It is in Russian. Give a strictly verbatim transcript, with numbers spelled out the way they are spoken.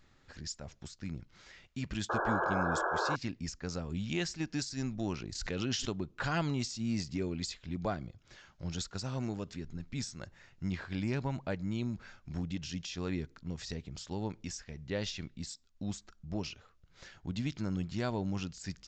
Христа в пустыне. И приступил к нему искуситель и сказал: «Если ты Сын Божий, скажи, чтобы камни сии сделались хлебами». Он же сказал ему в ответ: написано: «Не хлебом одним будет жить человек, но всяким словом, исходящим из уст Божьих». Удивительно, но дьявол может